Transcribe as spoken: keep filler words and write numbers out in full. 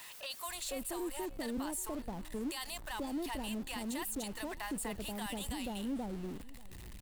एकोणीसशे चौऱ्याहत्तर पासून त्याने प्रामुख्याने त्याच्याच चित्रपटांसाठी गाणी गायली.